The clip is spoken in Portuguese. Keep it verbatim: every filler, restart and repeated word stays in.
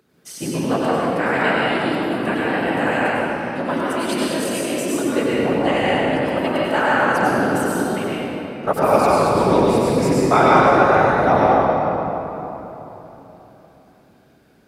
Segundo a planetária e imortalidade, é uma artista da ciência se manter moderna e conectada às mudanças do tempo. Para falar sobre os pontos principais da capital.